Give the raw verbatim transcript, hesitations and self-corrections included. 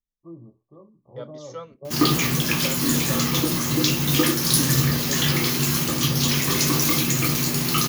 duymuştum. Ya biz şu an